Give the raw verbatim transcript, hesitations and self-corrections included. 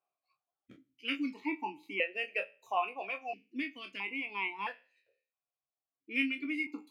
แล้วคุณจะให้ผมเสียเงินกับของที่ผมไม่พอไม่พอใจได้ยังไงฮะเงินมันก็ไม่ใช่